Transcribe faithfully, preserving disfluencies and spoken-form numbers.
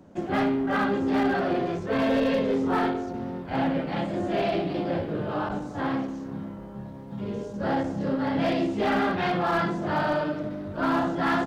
Flat brown is yellow, it is red, it is white. Every man's the same in the good of sight. This was to Malaysia, man once told, God's last